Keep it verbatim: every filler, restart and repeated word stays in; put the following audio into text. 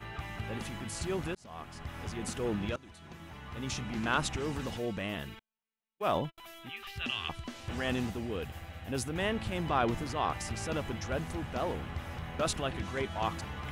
that if you could steal this ox, as he had stolen the other two, then he should be master over the whole band. Well, the youth set off and ran into the wood, and as the man came by with his ox, he set up a dreadful bellowing, just like a great ox.